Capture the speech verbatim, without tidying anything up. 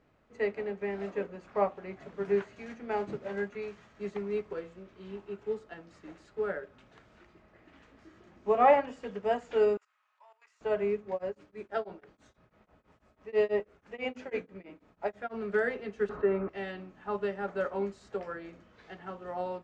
taken advantage of this property to produce huge amounts of energy using the equation E equals mc squared. What I understood the best of all we studied was the elements. The, they intrigued me. I found them very interesting and how they have their own story and how they're all